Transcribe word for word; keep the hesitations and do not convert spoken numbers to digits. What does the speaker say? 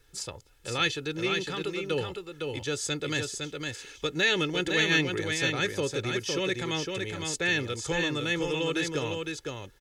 Salt. Elisha didn't Elisha even come, didn't to, the even come to the door. He just sent a, he message. Just sent a message. But Naaman went, but away, Naaman angry went away angry and said, I thought that he would surely come out to me and stand and call on the name of the Lord his God.